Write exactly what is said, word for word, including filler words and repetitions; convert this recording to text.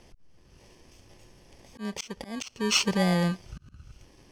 мексиканские сериалы